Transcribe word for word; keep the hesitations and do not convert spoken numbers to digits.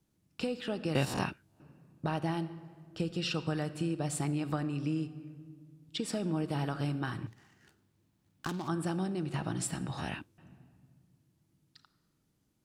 کیک را گرفتم. بعداً کیک شکلاتی، بستنی وانیلی، چیزهای مورد علاقه من. اما آن زمان نمی توانستم بخورم.